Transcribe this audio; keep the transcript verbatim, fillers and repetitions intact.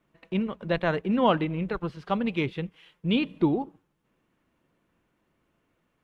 in, that are involved in inter-process communication need to